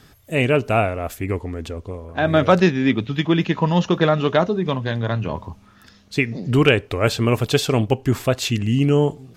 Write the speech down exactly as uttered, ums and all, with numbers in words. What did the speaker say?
E in realtà era figo come gioco. Eh, ma infatti ti dico, tutti quelli che conosco che l'hanno giocato dicono che è un gran gioco. Sì, duretto, eh, se me lo facessero un po' più facilino